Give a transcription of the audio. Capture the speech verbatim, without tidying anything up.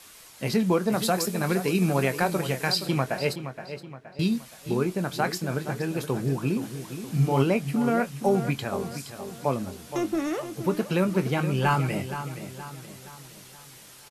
Εσείς μπορείτε Εσείς να ψάξετε μπορείτε και να βρείτε ή μοριακά τροχιακά σχήματα ή μπορείτε να ψάξετε να βρείτε, αν θέλετε, στο Google Molecular Orbitals. Όλα μαζί. Οπότε πλέον, παιδιά, μιλάμε.